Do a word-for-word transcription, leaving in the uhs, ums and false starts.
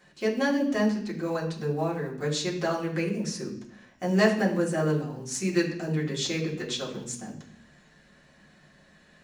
She had not intended to go into the water, but she had donned her bathing suit and left Mademoiselle alone, seated under the shade of the children's tent.